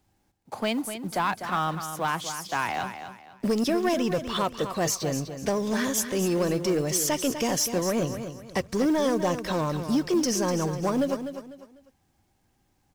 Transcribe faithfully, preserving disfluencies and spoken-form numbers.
Quince.com slash style. When you're ready to pop the question, the last thing you want to do is second guess the ring. At Blue Nile dot com, you can design a one of a